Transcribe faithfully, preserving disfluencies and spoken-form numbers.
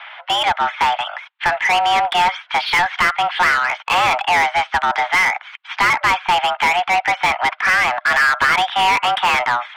Beatable savings, from premium gifts to show-stopping flowers and irresistible desserts. Start by saving thirty-three percent with Prime on all body care and candles.